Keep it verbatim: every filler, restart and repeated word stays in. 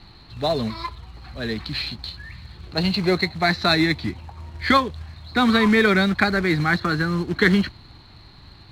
balão. Olha aí, que chique. Pra gente ver o que, que vai sair aqui. Show? Estamos aí melhorando cada vez mais, fazendo o que a gente